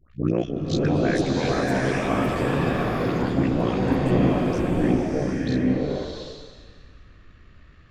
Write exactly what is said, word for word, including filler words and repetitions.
No, step back to